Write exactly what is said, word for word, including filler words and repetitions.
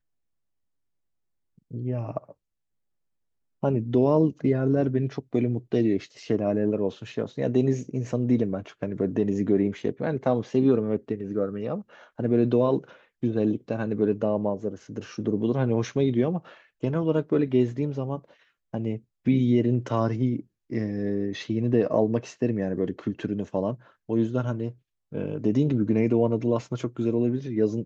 Ya hani doğal yerler beni çok böyle mutlu ediyor, işte şelaleler olsun, şey olsun. Ya deniz insanı değilim ben çok, hani böyle denizi göreyim şey yapayım. Hani tamam, seviyorum evet deniz görmeyi, ama hani böyle doğal güzellikler, hani böyle dağ manzarasıdır şudur budur, hani hoşuma gidiyor. Ama genel olarak böyle gezdiğim zaman hani bir yerin tarihi e, şeyini de almak isterim, yani böyle kültürünü falan. O yüzden hani e, dediğin gibi Güneydoğu Anadolu aslında çok güzel olabilir. Yazın